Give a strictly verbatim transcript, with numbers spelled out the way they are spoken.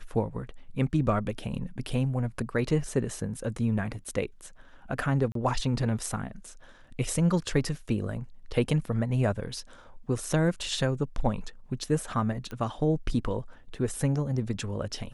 forward, M P Barbicane became one of the greatest citizens of the United States, a kind of Washington of science. A single trait of feeling, taken from many others, will serve to show the point which this homage of a whole people to a single individual attained.